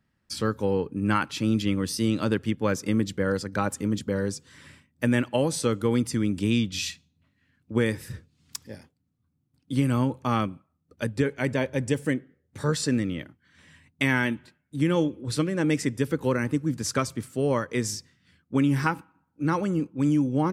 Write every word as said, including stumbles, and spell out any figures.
circle not changing or seeing other people as image bearers, like God's image bearers, and then also going to engage with, yeah, you know, um, a, di- a, di- a different person than you. And, you know, something that makes it difficult, and I think we've discussed before, is when you have, not when you, when you want